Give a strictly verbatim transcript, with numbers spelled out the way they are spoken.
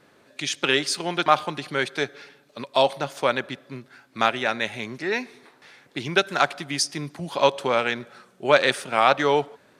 Gesprächsrunde machen und ich möchte auch nach vorne bitten Marianne Hengel, Behindertenaktivistin, Buchautorin, O R F Radio,